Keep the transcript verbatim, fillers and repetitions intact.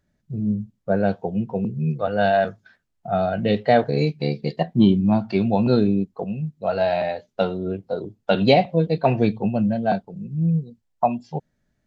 Ừ. Vậy là cũng cũng gọi là ờ, đề cao cái cái cái trách nhiệm, mà kiểu mỗi người cũng gọi là tự tự tự giác với cái công việc của mình, nên là cũng không